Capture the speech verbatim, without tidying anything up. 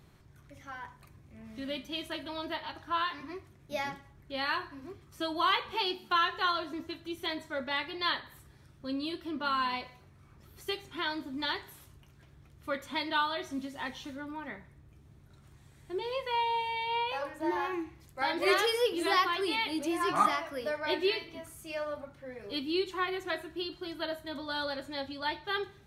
It's hot. Mm. Do they taste like the ones at Epcot? Mm-hmm. Yeah. Yeah? Mm-hmm. So why pay five dollars and fifty cents for a bag of nuts when you can buy six pounds of nuts for ten dollars and just add sugar and water? Amazing! Thumbs up. Thumbs up. It is exactly. It is exactly. The Rodriguez seal of approval. If you try this recipe, please let us know below. Let us know if you like them.